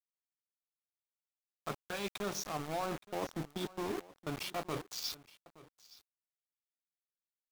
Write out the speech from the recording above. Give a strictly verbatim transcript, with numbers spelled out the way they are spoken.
But bakers are more important people than shepherds.